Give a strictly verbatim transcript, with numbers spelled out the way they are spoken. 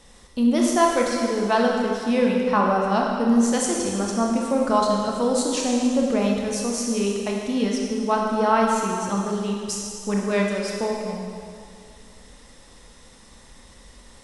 In this effort to develop the hearing, however, the necessity must not be forgotten of also training the brain to associate ideas with what the eye sees on the lips when words are spoken.